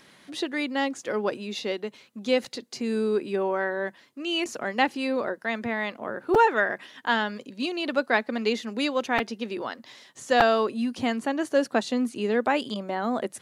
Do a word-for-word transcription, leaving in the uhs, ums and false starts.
you should read next, or what you should gift to your niece or nephew or grandparent or whoever. Um, if you need a book recommendation, we will try to give you one. So you can send us those questions either by email. It's